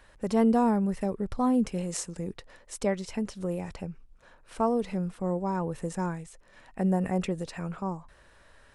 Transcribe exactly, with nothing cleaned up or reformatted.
The gendarme, without replying to his salute, stared attentively at him, followed him for a while with his eyes, and then entered the town hall.